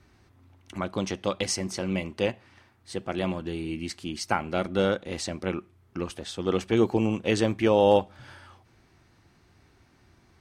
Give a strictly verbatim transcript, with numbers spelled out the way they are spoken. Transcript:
ma il concetto essenzialmente, se parliamo dei dischi standard, è sempre lo stesso. Ve lo spiego con un esempio